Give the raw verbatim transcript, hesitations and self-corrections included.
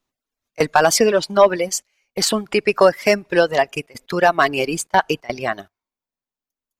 El Palacio de los Nobles es un típico ejemplo de la arquitectura manierista italiana.